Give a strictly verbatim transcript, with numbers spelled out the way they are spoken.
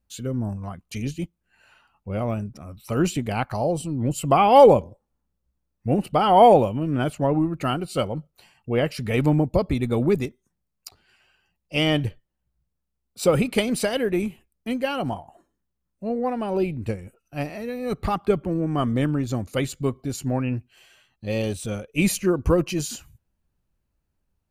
see them on like Tuesday. Well, and uh, Thursday, guy calls and wants to buy all of them. Wants to buy all of them, and that's why we were trying to sell them. We actually gave him a puppy to go with it. And so he came Saturday and got them all. Well, what am I leading to? And it popped up on one of my memories on Facebook this morning as uh, Easter approaches.